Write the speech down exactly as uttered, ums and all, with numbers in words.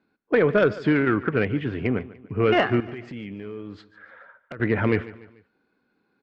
Well, yeah, without his suit or kryptonite, he's just a human who has, yeah. who basically knows, I forget how many